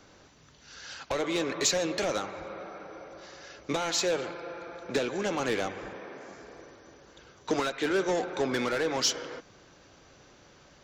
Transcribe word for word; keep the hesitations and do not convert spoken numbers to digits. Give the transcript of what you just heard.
Ahora bien, esa entrada va a ser, de alguna manera, como la que luego conmemoraremos